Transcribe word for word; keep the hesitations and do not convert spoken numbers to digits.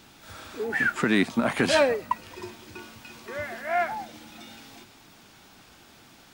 I'm pretty knackered.